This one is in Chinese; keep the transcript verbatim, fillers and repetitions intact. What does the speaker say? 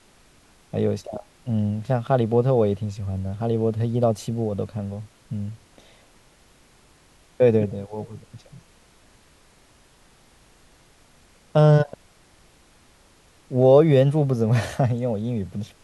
还有像嗯像《哈利波特》我也挺喜欢的，《哈利波特》一到七部我都看过。嗯，对对对，我会这么想。嗯，我原著不怎么看，因为我英语不是